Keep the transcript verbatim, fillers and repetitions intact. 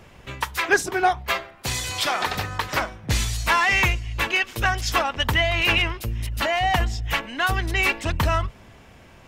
Listen me now. I give thanks for the day. There's no need to come.